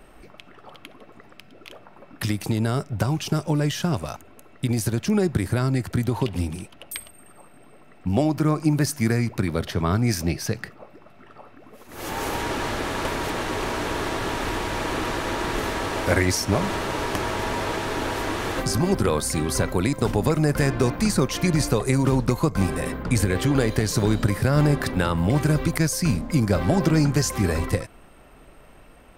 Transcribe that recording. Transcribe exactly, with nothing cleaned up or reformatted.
Klikni na Davčna olajšava in izračunaj prihranek pri dohodnini. Modro investiraj privarčevani znesek. Resno? Z Modro si vsakoletno povrnete do tisoč štiristo evrov dohodnine. Izračunajte svoj prihranek na modra pika si in ga modro investirajte.